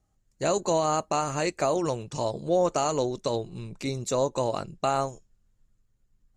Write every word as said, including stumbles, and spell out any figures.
有個亞伯喺九龍塘窩打老道唔見左個銀包